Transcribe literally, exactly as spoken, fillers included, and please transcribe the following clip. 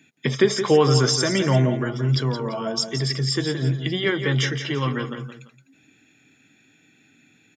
If this causes a semi-normal rhythm to arise, it is considered an idioventricular rhythm.